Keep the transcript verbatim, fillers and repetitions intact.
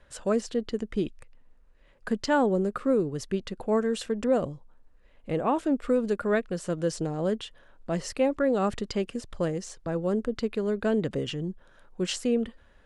hoisted to the peak, could tell when the crew was beat to quarters for drill, and often proved the correctness of this knowledge by scampering off to take his place by one particular gun division, which seemed